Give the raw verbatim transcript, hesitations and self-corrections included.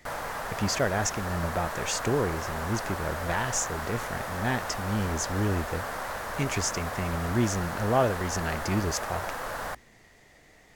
if you start asking them about their stories, I mean, these people are vastly different. And that, to me, is really the interesting thing, and the reason, a lot of the reason I do this podcast.